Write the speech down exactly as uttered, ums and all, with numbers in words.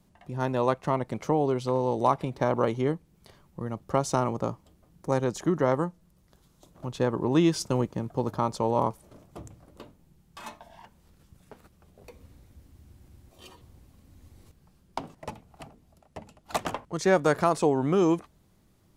behind the electronic control, there's a little locking tab right here. We're going to press on it with a flathead screwdriver. Once you have it released, then we can pull the console off. Once you have the console removed,